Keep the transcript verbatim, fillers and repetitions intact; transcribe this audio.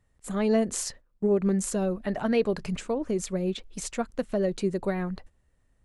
Silence, roared Monceux, and unable to control his rage, he struck the fellow to the ground.